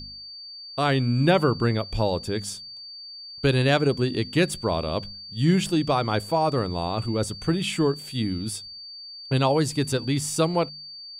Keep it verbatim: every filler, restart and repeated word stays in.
I never bring up politics, but inevitably it gets brought up, usually by my father-in-law, who has a pretty short fuse and always gets at least somewhat